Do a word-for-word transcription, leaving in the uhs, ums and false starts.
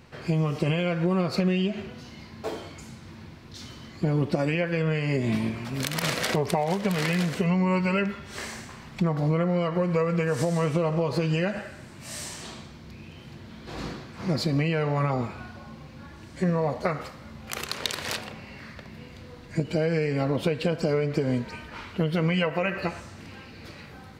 en obtener algunas semillas. Me gustaría que me, por favor, que me den su número de teléfono. Nos pondremos de acuerdo a ver de qué forma yo se la puedo hacer llegar. La semilla de guanábana. Tengo bastante. Esta es la cosecha esta de veinte veinte. Son semillas frescas